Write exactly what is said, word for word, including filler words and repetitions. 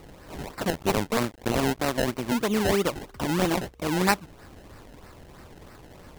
Requieren un ciento veinticinco mil euros, al menos, en una